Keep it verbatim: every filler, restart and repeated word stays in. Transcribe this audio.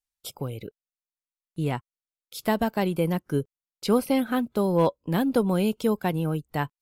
聞こえる。いや、北ばかりでなく、朝鮮半島を何度も影響下に置いた